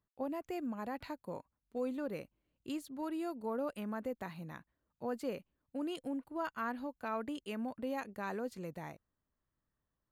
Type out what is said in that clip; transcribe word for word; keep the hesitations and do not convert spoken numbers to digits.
ᱚᱱᱟᱛᱮ ᱢᱟᱨᱟᱴᱷᱟ ᱠᱚ ᱯᱳᱭᱞᱳ ᱨᱮ ᱤᱥᱵᱚᱨᱤᱭᱚ ᱜᱚᱲᱚ ᱮᱢᱟᱫᱮ ᱛᱟᱦᱮᱱᱟ ᱚᱡᱮ ᱩᱱᱤ ᱩᱱᱠᱩᱣᱟᱜ ᱟᱨᱦᱚᱸ ᱠᱟᱹᱣᱰᱤ ᱮᱢᱚᱜ ᱨᱮᱭᱟᱜ ᱜᱟᱞᱚᱪ ᱞᱮᱫᱟᱭ ᱾